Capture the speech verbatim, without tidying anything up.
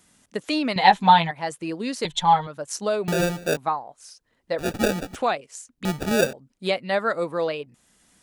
The theme in F minor has the elusive charm of a slow mournful valse that repeats twice, bewildered, yet never overlaid.